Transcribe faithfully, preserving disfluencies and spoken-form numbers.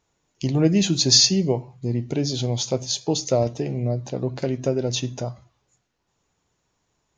Il lunedì successivo le riprese sono state spostate in un'altra località della città.